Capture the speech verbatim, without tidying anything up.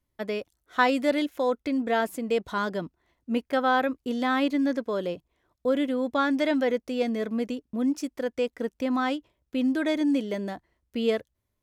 കൂടാതെ, ഹൈദറിൽ ഫോർട്ടിൻബ്രാസിന്റെ ഭാഗം മിക്കവാറും ഇല്ലായിരുന്നതുപോലെ, ഒരു രൂപാന്തരം വരുത്തിയ നിർമ്മിതി മുൻചിത്രത്തെ കൃത്യമായി പിന്തുടരുന്നില്ലെന്ന് പിയർ